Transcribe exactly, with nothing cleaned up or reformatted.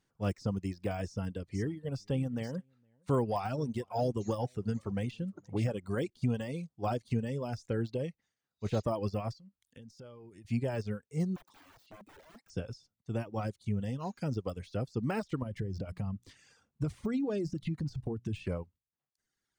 like some of these guys signed up here. You're going to stay in there for a while and get all the wealth of information. We had a great Q and A, live Q and A last Thursday, which I thought was awesome. And so if you guys are in the class, you get access to that live Q and A and all kinds of other stuff. So master my trades dot com. The free ways that you can support this show